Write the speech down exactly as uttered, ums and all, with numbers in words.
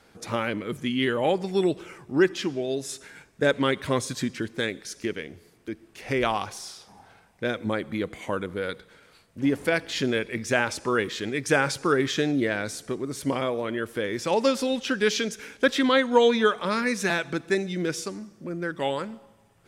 time of the year, all the little rituals that might constitute your Thanksgiving, the chaos that might be a part of it, the affectionate exasperation. Exasperation, yes, but with a smile on your face. All those little traditions that you might roll your eyes at, but then you miss them when they're gone.